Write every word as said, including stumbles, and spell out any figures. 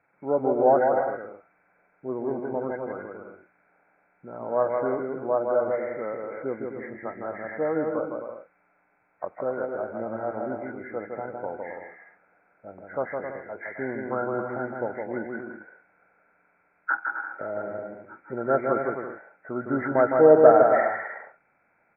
rubber washer with a little plumber's plate. Now, a lot of, a lot of guys uh, feel that this is not necessary, but I'll tell you, I've never had a leak with a set of tank bolts. And trust me, I've seen brand new tank bolts leak. And in an effort to reduce my fallback,